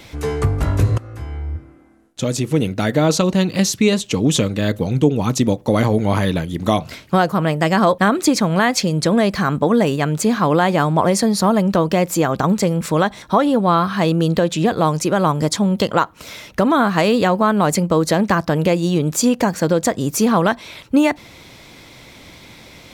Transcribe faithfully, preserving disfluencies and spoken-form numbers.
再次歡迎大家收聽 S B S 早上嘅廣東話節目，各位好，我係梁炎剛，我係鄺明，大家好。嗱，咁自從咧前總理譚寶離任之後咧，由莫里遜所領導嘅自由黨政府咧，可以話係面對住一浪接一浪嘅衝擊啦。咁啊喺有關內政部長達頓嘅議員資格受到質疑之後咧，呢一